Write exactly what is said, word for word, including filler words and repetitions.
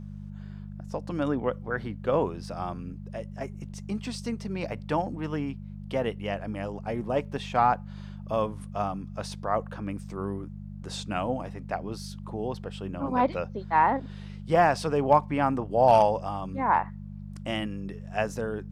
That's ultimately where, where he goes. Um, I, I, it's interesting to me. I don't really get it yet. I mean, I, I like the shot of um, a sprout coming through the snow. I think that was cool, especially knowing oh, that I didn't the, see that. Yeah, so they walk beyond the wall. Um, yeah. And as they're